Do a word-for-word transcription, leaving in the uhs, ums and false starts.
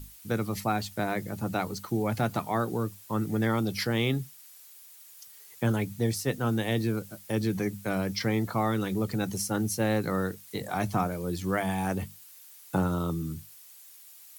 bit of a flashback. I thought that was cool. I thought the artwork on when they're on the train and like they're sitting on the edge of edge of the uh, train car and like looking at the sunset, or it, I thought it was rad. Um,